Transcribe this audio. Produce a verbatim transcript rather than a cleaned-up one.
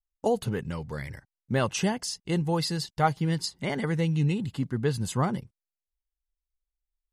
Ultimate no-brainer. Mail checks, invoices, documents, and everything you need to keep your business running.